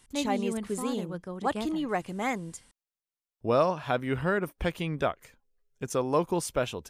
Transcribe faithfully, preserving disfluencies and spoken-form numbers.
Maybe Chinese cuisine. What can you recommend? Well, have you heard of Peking duck? It's a local specialty.